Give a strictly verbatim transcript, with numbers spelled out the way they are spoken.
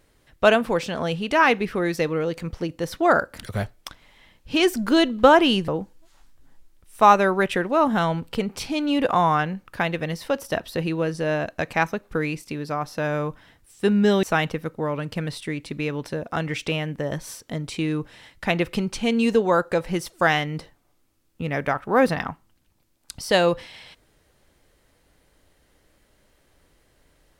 But unfortunately, he died before he was able to really complete this work. Okay. His good buddy, though, Father Richard Wilhelm, continued on kind of in his footsteps. So he was a, a Catholic priest. He was also familiar with the scientific world and chemistry to be able to understand this and to kind of continue the work of his friend, you know, Doctor Rosenau. So